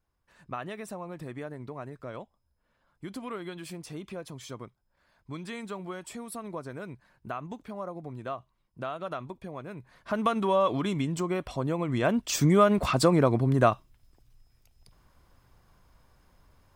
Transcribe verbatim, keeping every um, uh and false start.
만약의 상황을 대비한 행동 아닐까요? 유튜브로 의견 주신 제이피알 청취자분, 문재인 정부의 최우선 과제는 남북평화라고 봅니다. 나아가 남북평화는 한반도와 우리 민족의 번영을 위한 중요한 과정이라고 봅니다.